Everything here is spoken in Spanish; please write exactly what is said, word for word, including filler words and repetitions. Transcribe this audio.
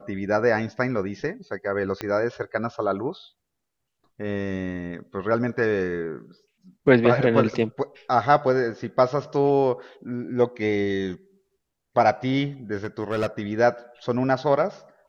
relatividad de Einstein lo dice, o sea que a velocidades cercanas a la luz, eh, pues realmente Puedes viajar en el Pues, tiempo. pu- ajá, puede, si pasas tú lo que para ti, desde tu relatividad, son unas horas,